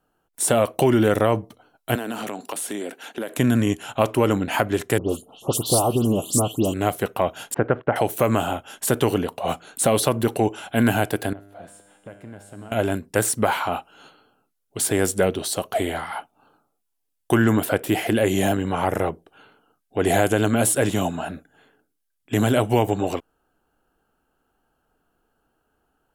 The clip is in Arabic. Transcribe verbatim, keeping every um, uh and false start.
سأقول للرب: أنا نهر قصير لكنني أطول من حبل الكذب، ستساعدني أسماكي النافقة، ستفتح فمها ستغلقه. سأصدق أنها تتنفس لكن السماء لن تسبح، وسيزداد الصقيع. كل مفاتيح الأيام مع الرب، ولهذا لم أسأل يوما لما الأبواب مغلقة.